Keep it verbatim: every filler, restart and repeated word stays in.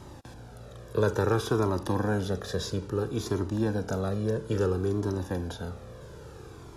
La terrassa de la torre és accessible i servia de talaia i d'element de defensa.